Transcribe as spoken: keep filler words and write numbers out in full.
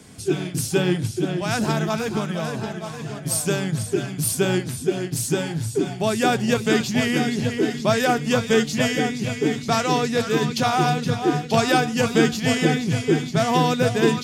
باید حرمله کنی باید یه فکری باید یه فکری برای دل کرد باید یه فکری به حال دل